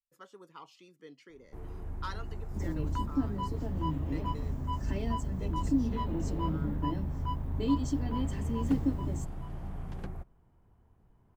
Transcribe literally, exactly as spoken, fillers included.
especially with how she's been treated. I don't think it's fair to assign negative 가야 자네 무슨 일이 벌어지는 건가요? 내일 이 시간에 자세히 살펴보겠습니다.